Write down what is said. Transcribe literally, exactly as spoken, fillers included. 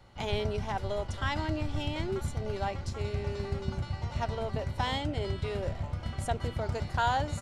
and you have a little time on your hands and you like to have a little bit of fun and do something for a good cause.